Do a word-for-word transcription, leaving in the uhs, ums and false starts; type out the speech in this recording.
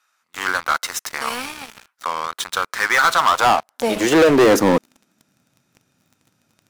뉴질랜드 아티스트예요. 네. 그래서 진짜 데뷔하자마자 네. 이 뉴질랜드에서